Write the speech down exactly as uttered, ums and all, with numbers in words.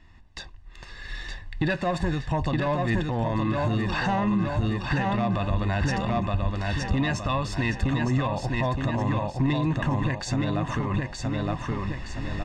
I detta avsnittet pratar David om hur han blev drabbad av en ätstörning. I nästa avsnitt kommer jag att prata om min komplexa relation.